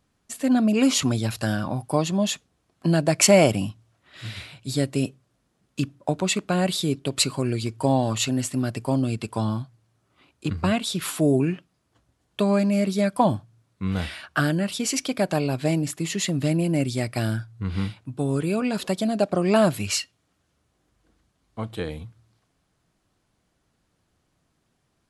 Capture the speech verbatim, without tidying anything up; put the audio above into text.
Είστε να μιλήσουμε για αυτά, ο κόσμος να τα ξέρει. Mm. Γιατί όπως υπάρχει το ψυχολογικό, συναισθηματικό, νοητικό, υπάρχει full το ενεργειακό. Ναι. Αν αρχίσεις και καταλαβαίνεις τι σου συμβαίνει ενεργειακά, mm-hmm. μπορεί όλα αυτά και να τα προλάβεις. Οκ. Okay.